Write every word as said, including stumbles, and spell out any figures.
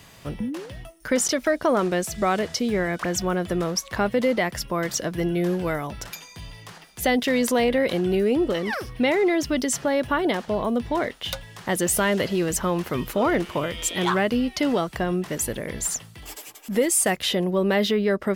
Christopher Columbus brought it to Europe as one of the most coveted exports of the New World. Centuries later, in New England, mariners would display a pineapple on the porch as a sign that he was home from foreign ports and ready to welcome visitors. This section will measure your